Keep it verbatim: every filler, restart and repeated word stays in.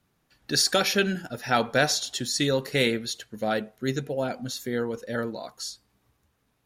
Discussion of how best to seal caves to provide breathable atmosphere with airlocks.